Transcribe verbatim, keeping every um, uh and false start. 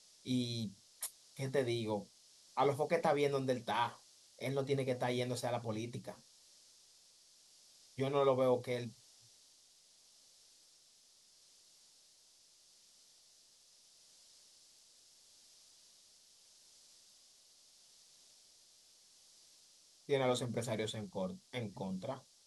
Y, ¿qué te digo? A lo que está bien donde él está. Él no tiene que estar yéndose a la política. Yo no lo veo que él, tiene a los empresarios en, cor- en contra.